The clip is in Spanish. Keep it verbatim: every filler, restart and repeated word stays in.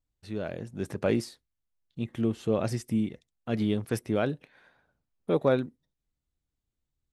ciudades de este país. Incluso asistí allí a un festival, por lo cual